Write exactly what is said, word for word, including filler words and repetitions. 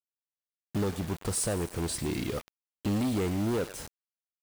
Ноги будто сами понесли ее. Лия, нет!